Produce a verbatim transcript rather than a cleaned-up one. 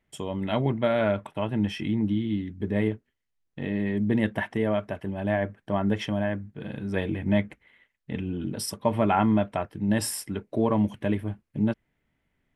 سواء من اول بقى قطاعات الناشئين دي البدايه. آه، البنيه التحتيه بقى بتاعت الملاعب، انت ما عندكش ملاعب آه، زي اللي هناك. ال- الثقافه العامه بتاعت الناس للكوره مختلفه. الناس